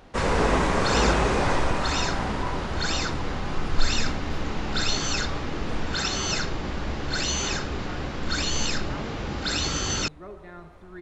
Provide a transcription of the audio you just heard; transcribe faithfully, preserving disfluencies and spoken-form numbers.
Wrote down three.